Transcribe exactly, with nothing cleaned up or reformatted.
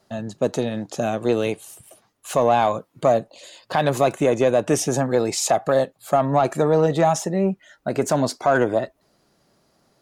and but didn't uh, really f- full out. But kind of like the idea that this isn't really separate from like the religiosity, like it's almost part of it.